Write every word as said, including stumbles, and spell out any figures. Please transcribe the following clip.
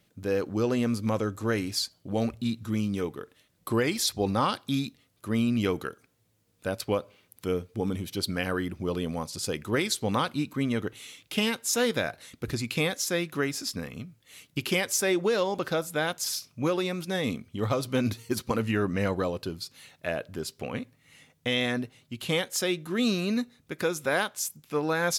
that William's mother, Grace, won't eat green yogurt. Grace will not eat green yogurt. That's what the woman who's just married William wants to say. Grace will not eat green yogurt. Can't say that because you can't say Grace's name. You can't say Will because that's William's name. Your husband is one of your male relatives at this point. And you can't say green because that's the last